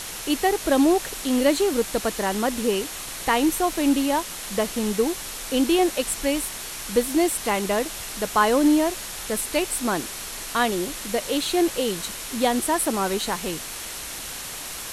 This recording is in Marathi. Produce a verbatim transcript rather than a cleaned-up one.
इतर प्रमुख इंग्रजी वृत्तपत्रांमध्ये times of India, the Hindu, Indian express, business standard, the pioneer, the statesman आणि द एशियन एज यांचा समावेश आहे.